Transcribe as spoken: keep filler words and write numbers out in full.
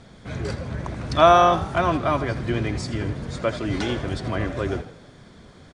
Uh, I don't, I don't think I have to do anything, you know, especially unique. I just come out here and play good.